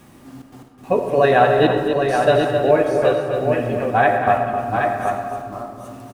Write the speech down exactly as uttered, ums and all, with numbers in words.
Hopefully I didn't play out his voice, but when you back, back, back, back.